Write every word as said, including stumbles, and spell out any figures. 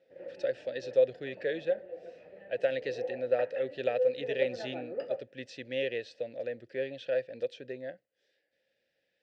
Ik twijfel van, is het wel de goede keuze? Uiteindelijk is het inderdaad ook, je laat aan iedereen zien dat de politie meer is dan alleen bekeuringen schrijven en dat soort dingen.